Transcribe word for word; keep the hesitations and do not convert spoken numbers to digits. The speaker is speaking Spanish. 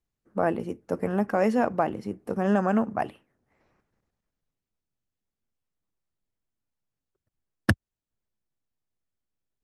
Vale, si te tocan en la cabeza, vale. Si te tocan en la mano, vale.